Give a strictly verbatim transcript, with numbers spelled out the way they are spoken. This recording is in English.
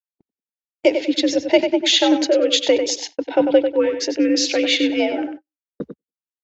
It features a picnic shelter which dates to the Public Works Administration era.